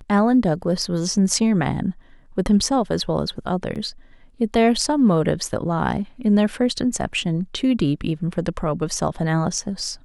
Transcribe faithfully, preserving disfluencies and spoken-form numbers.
Alan Douglas was a sincere man, with himself as well as with others, yet there are some motives that lie, in their first inception, too deep even for the probe of self-analysis.